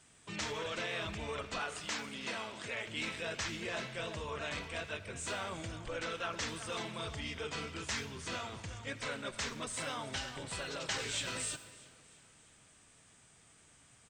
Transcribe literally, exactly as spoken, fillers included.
Amor é amor, paz e união, reggae irradia calor em cada canção, para dar luz a uma vida de desilusão. Entra na formação com Celebrations.